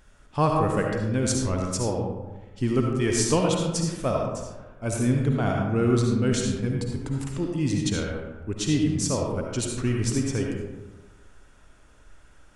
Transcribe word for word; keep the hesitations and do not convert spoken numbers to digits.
Harker affected no surprise at all. He looked the astonishment he felt as the younger man rose and motioned him to the comfortable easy chair which he himself had just previously taken.